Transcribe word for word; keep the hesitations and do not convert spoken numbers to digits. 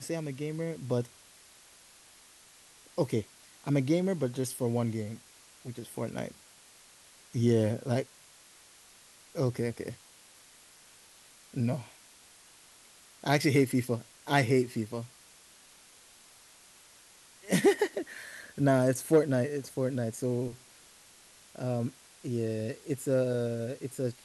say I'm a gamer, but okay, I'm a gamer, but just for one game, which is Fortnite. Yeah, like okay, okay. No, I actually hate FIFA. I hate FIFA. Nah, it's Fortnite. It's Fortnite. So, um, yeah, it's a it's a